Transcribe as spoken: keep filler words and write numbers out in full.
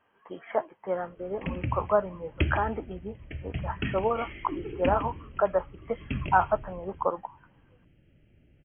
kwihutisha iterambere mu bikorwa remezo kandi ibi ntigashobora kubigeraho kadafite abafatanyabikorwa